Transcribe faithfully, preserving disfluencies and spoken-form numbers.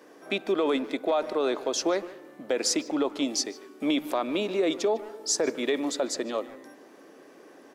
Capítulo veinticuatro de Josué, versículo quince. Mi familia y yo serviremos al Señor.